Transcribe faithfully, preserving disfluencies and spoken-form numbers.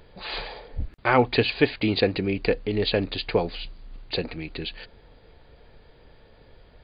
outer's fifteen centimetres, inner centre's twelve centimetres.